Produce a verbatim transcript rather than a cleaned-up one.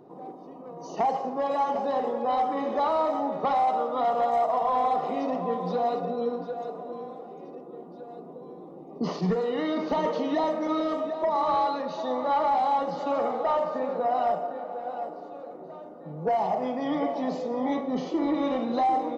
ختم ازل نبیدم پرور آخر گجد سری تکیدم بالشنا صحبت ده زهری جسمی düşürler